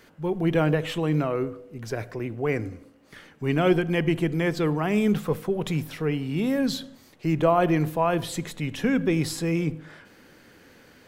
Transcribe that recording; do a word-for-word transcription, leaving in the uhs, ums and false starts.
but we don't actually know exactly when. We know that Nebuchadnezzar reigned for forty-three years. He died in five sixty-two B C,